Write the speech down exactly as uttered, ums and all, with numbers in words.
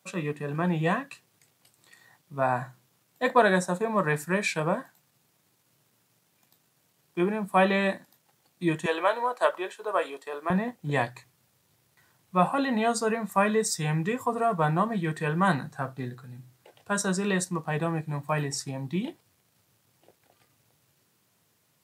یوتیل من یک و یک بار اگر صفحه ما رفرش شده ببینیم فایل یوتیل من ما تبدیل شده به یوتیل من یک و حال نیاز داریم فایل سی ام دی خود را به نام یوتیل من تبدیل کنیم. پس از این لیست ما پیدا میکنیم فایل سی ام دی